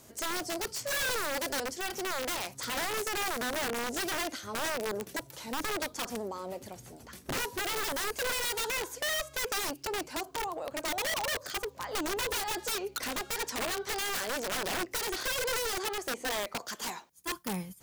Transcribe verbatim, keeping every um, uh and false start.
지어주고 출연을 여기도 연출을 찍는데 자연스러운 몸의 움직임을 담은 룩북 감성조차 저는 마음에 들었습니다. 어, 브랜드 멘트를 하다가 슬로우 스테이지에 입점이 되었더라고요. 그래서 어, 어 가서 빨리 입어봐야지. 가격대가 저렴한 편은 아니지만 여기까지서 한두 번은 사볼 수 있을 것 같아요. Stalkers